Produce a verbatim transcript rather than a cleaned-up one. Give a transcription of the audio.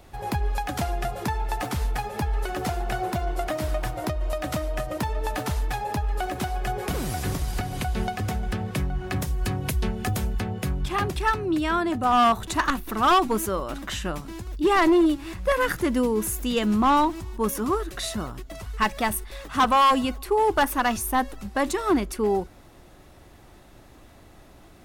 کم کم میان باغچه افرا بزرگ شد، یعنی درخت دوستی ما بزرگ شد. هر کس هوای تو به سرش زد به جان تو.